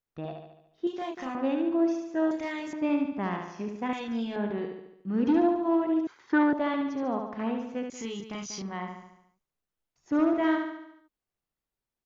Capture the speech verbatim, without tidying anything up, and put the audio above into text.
日高弁護士相談センター主催による無料法律相談所を開設いたします。相談